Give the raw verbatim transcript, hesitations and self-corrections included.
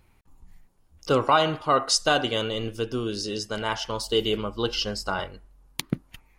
The Rheinparkstadion in Vaduz is the national stadium of Liechtenstein.